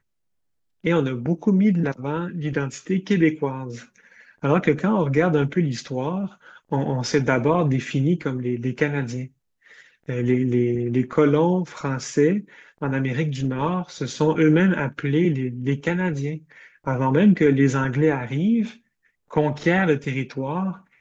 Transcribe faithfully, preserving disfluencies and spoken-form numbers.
Et on a beaucoup mis de l'avant l'identité québécoise. Alors que quand on regarde un peu l'histoire, on, on s'est d'abord défini comme les, les Canadiens. Euh, Les, les- les colons français en Amérique du Nord se sont eux-mêmes appelés les, les Canadiens. Avant même que les Anglais arrivent, conquièrent le territoire,